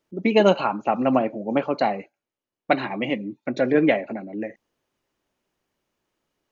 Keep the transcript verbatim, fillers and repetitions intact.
แล้วพี่ก็จะถามซ้ำทำไมผมก็ไม่เข้าใจปัญหาไม่เห็นมันจะเรื่องใหญ่ขนาดนั้นเลย